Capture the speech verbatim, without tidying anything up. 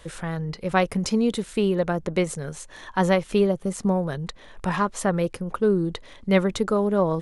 friend, if I continue to feel about the business as I feel at this moment, perhaps I may conclude never to go at all